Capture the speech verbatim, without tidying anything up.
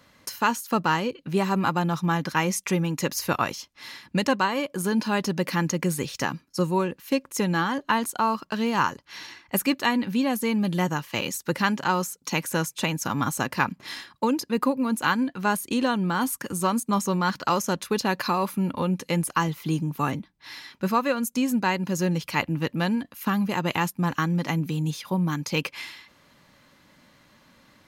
Fast vorbei, wir haben aber noch mal drei Streaming-Tipps für euch. Mit dabei sind heute bekannte Gesichter, sowohl fiktional als auch real. Es gibt ein Wiedersehen mit Leatherface, bekannt aus Texas Chainsaw Massacre. Und wir gucken uns an, was Elon Musk sonst noch so macht, außer Twitter kaufen und ins All fliegen wollen. Bevor wir uns diesen beiden Persönlichkeiten widmen, fangen wir aber erstmal an mit ein wenig Romantik.